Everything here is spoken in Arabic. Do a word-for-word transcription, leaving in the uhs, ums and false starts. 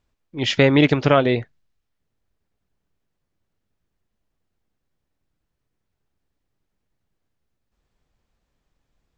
مش فاهم، مين اللي كان بيتفرج عليه؟